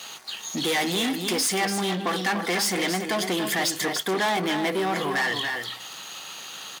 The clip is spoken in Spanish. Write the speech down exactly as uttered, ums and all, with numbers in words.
De allí que sean muy importantes elementos de infraestructura en el medio rural.